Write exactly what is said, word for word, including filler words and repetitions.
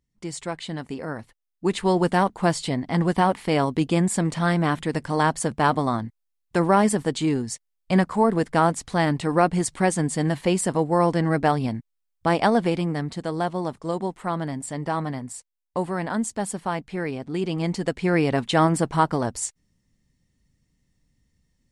destruction of the earth, which will without question and without fail begin some time after the collapse of Babylon. The rise of the Jews, in accord with God's plan to rub His presence in the face of a world in rebellion, by elevating them to the level of global prominence and dominance, over an unspecified period leading into the period of John's apocalypse.